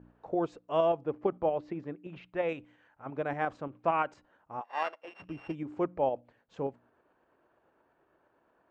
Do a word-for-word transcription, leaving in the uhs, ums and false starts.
course of the football season. Each day, I'm going to have some thoughts uh, on H B C U football. So